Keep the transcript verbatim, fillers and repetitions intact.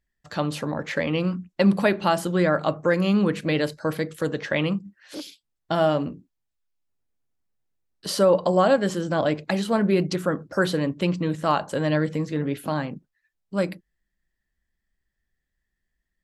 comes from our training and quite possibly our upbringing, which made us perfect for the training. Um, so a lot of this is not like, I just want to be a different person and think new thoughts and then everything's going to be fine. Like,